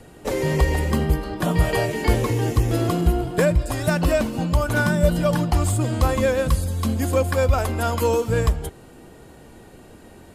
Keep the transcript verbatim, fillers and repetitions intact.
If you would do so, my yes, if you ever now over.